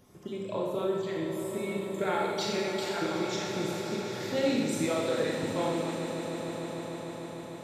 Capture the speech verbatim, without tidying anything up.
ببینید آزار جنسی و چه کلافه فیزیکی خیلی زیاد داره اتفاق میفته.